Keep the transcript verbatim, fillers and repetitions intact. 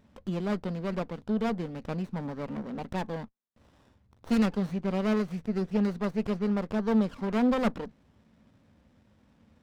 y el alto nivel de apertura de un mecanismo moderno de mercado. China considerará las instituciones básicas del mercado mejorando la protección